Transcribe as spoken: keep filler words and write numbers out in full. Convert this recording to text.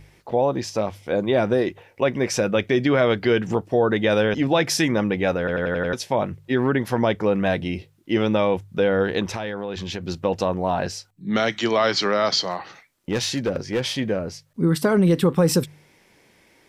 Quality stuff. And yeah, they, like Nick said, like they do have a good rapport together. You like seeing them together. It's fun. You're rooting for Michael and Maggie, even though their entire relationship is built on lies. Maggie lies her ass off. Yes, she does. Yes, she does. We were starting to get to a place of